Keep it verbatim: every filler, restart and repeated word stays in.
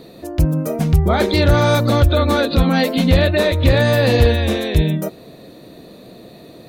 Wachiro kotongo somai kijede ke